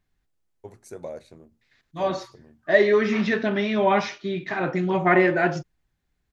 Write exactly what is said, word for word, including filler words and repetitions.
Ou porque você baixa, né? Tem Nossa, isso também. é, e hoje em dia também eu acho que, cara, tem uma variedade